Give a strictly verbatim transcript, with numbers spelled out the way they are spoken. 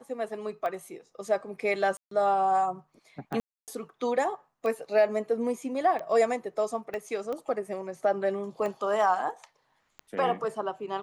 se me hacen muy parecidos. O sea, como que las, la estructura, pues realmente es muy similar. Obviamente todos son preciosos, parece uno estando en un cuento de hadas, sí. Pero pues a la final